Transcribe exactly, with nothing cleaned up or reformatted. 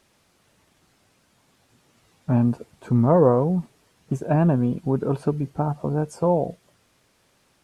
And, tomorrow, his enemy would also be part of that soul.